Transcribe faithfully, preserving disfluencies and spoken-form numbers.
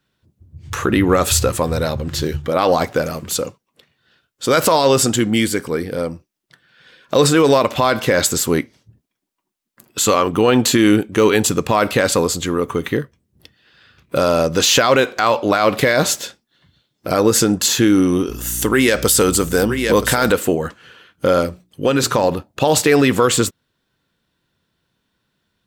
pretty rough stuff on that album too, but I like that album. So, so that's all I listen to musically. Um, I listen to a lot of podcasts this week. So I'm going to go into the podcast I listen to real quick here. Uh, the Shout It Out Loudcast. I listened to three episodes of them. Three episodes. Well, kind of four. Uh, one is called Paul Stanley versus